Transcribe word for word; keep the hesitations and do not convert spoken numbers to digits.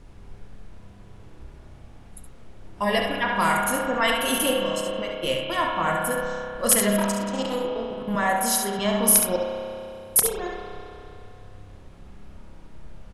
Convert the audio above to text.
Olha, põe à parte, também, e quem gosta, como é que é? Põe à parte, ou seja, faz uma deslinha com cebola. Sim,